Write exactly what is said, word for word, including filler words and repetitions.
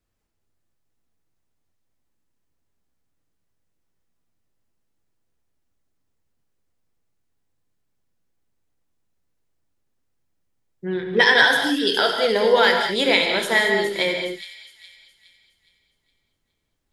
مم. لا انا قصدي قصدي اللي هو كبيرة، يعني مثلا آه،